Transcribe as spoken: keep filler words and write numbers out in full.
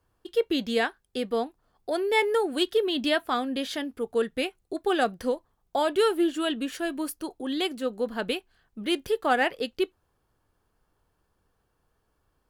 Wikipedia এবং অন্যান্য Wikimedia foundation প্রকল্পে উপলব্ধ অডিও ভিজ্যুয়াল বিষয়বস্তু উল্লেখযোগ্যভাবে বৃদ্ধি করার একটি